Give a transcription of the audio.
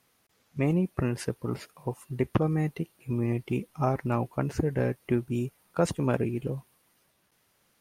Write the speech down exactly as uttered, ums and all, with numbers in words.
Many principles of diplomatic immunity are now considered to be customary law.